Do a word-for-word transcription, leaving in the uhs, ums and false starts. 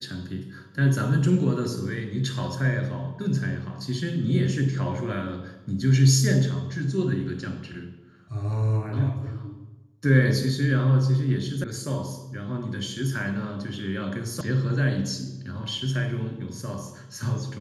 产品。但是咱们中国的所谓你炒菜也好，炖菜也好，其实你也是调出来了，你就是现场制作的一个酱汁。哦，然后了解。对，其实然后其实也是在 sauce，然后你的食材呢，就是要跟 sauce 结合在一起，然后食材中有 sauce，sauce 中